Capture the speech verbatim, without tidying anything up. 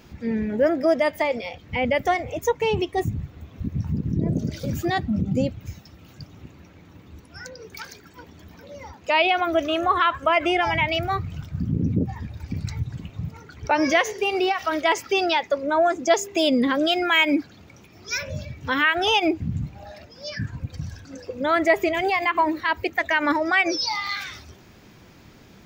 Mm, don't go that side. Uh, that one, it's okay because it's not deep. Kaya manggod nimo half body ra man nimo. Pang Justin dia, pang Justin ya, tugnawon Justin, hangin man. Mahangin. Tugnaon Justin unya na kung hapit ta ka mahuman.